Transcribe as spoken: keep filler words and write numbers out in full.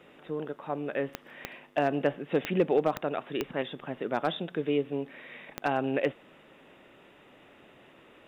gekommen ist. Ähm, das ist für viele Beobachter und auch für die israelische Presse überraschend gewesen. Ähm, es